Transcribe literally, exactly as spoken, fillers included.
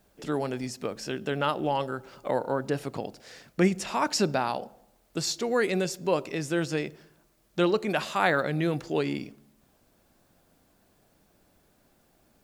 through one of these books. They're, they're not longer or, or difficult. But he talks about the story in this book is there's a they're looking to hire a new employee.